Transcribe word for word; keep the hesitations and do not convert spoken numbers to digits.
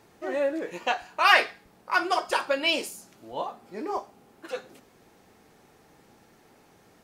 Oh, yeah, do it. Hey! I'm not Japanese! What? You're not?